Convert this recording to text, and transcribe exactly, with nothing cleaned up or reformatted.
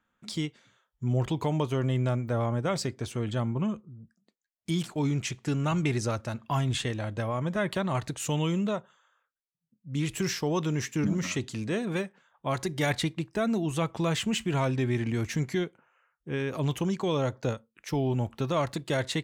Ki Mortal Kombat örneğinden devam edersek de söyleyeceğim bunu. İlk oyun çıktığından beri zaten aynı şeyler devam ederken artık son oyunda bir tür şova dönüştürülmüş şekilde ve artık gerçeklikten de uzaklaşmış bir halde veriliyor. Çünkü e, anatomik olarak da çoğu noktada artık gerçek